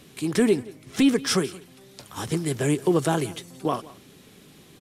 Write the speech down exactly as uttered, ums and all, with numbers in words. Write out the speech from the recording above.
including Fever Tree. I think they're very overvalued. Well,